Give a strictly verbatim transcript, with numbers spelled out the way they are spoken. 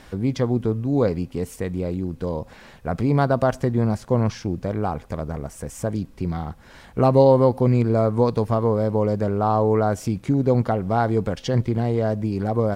Ho ricevuto due richieste di aiuto, la prima da parte di una sconosciuta e l'altra dalla stessa vittima. Lavoro con il voto favorevole dell'Aula, si chiude un calvario per centinaia di lavoratori